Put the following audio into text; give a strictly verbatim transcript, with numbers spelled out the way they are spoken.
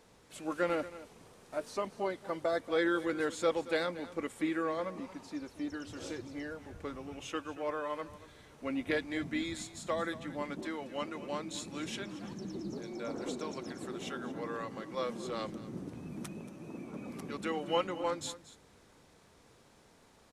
So we're going to, at some point, come back later when they're settled down. We'll put a feeder on them. You can see the feeders are sitting here. We'll put a little sugar water on them. When you get new bees started, you want to do a one-to-one solution. And uh, they're still looking for the sugar water on my gloves. Um, you'll do a one-to-one